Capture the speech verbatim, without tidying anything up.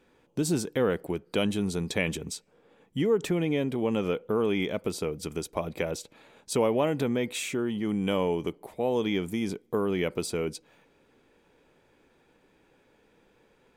This is Eric with Dungeons and Tangents. You are tuning in to one of the early episodes of this podcast, so I wanted to make sure you know the quality of these early episodes